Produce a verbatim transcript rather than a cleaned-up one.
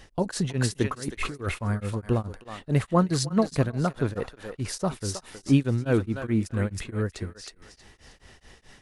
Oxygen is the great purifier of the blood, and if one does not get enough of it, he suffers, even though he breathes no impurities.